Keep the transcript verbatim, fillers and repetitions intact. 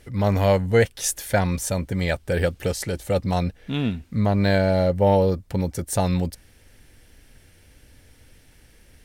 man har växt fem centimeter helt plötsligt för att man, mm. man eh, var på något sätt sann mot